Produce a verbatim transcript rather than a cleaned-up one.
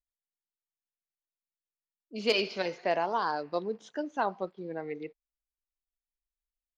Gente, mas espera lá, vamos descansar um pouquinho na militância.